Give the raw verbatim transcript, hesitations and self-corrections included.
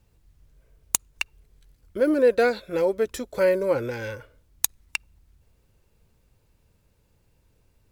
Memene da na wobetu kwan no ana?